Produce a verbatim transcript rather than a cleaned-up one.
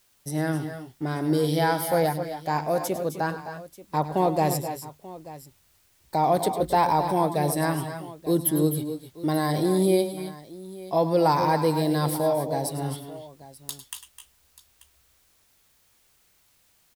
ahụ ma meghee afọ ya ka ọ chịpụta akwa ọgazi ka ọ chịpụta akwa ọgazi ahụ otu oge mana ihe ọbụla adịghị n'afọ ọgazi ahụ.